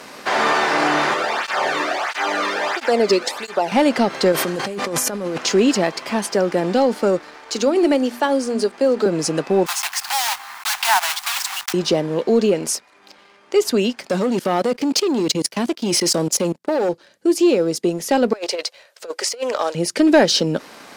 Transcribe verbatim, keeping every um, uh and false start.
Benedict flew by helicopter from the papal summer retreat at Castel Gandolfo to join the many thousands of pilgrims in the Paul the Sixth Hall that gathered for his weekly general audience. This week, the Holy Father continued his catechesis on Saint Paul, whose year is being celebrated, focusing on his conversion.